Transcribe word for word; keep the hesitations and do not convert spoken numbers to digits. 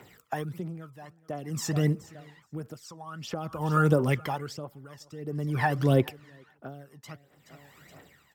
I'm thinking of that that incident with the salon shop owner that like got herself arrested, and then you had like uh, tech.